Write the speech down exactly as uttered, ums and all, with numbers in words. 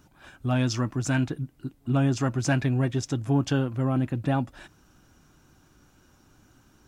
Lawyers, represent, lawyers representing registered voter Veronica Delp